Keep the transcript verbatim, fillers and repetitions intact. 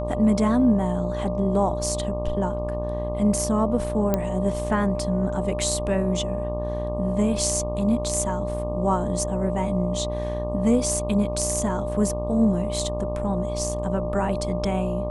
that Madame Mel had lost her pluck and saw before her the phantom of exposure. This in itself was a revenge. This in itself was almost the promise of a brighter day.